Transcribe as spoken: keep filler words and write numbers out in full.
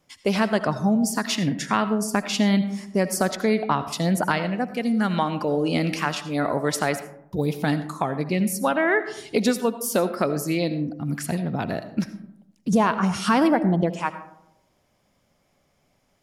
They had like a home section, a travel section. They had such great options. I ended up getting the Mongolian cashmere oversized boyfriend cardigan sweater. It just looked so cozy and I'm excited about it. Yeah, I highly recommend their cat